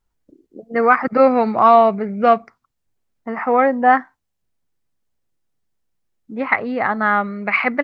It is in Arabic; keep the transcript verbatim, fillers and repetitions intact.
لوحدهم، اه بالظبط. الحوار ده، دي حقيقة انا بحب